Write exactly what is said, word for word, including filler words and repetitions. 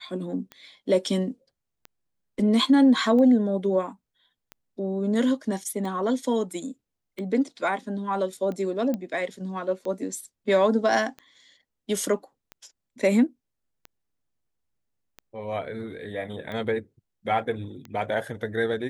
لهم، لكن إن إحنا نحوّل الموضوع ونرهق نفسنا على الفاضي، البنت بتبقى عارفة إن هو على الفاضي والولد بيبقى عارف إن هو على الفاضي، بس بيقعدوا بقى يفركوا، فاهم؟ هو ال- يعني انا بقيت بعد ال... بعد اخر تجربه دي